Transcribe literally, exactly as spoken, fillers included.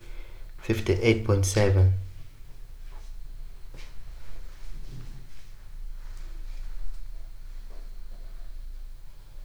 fifty-eight point seven,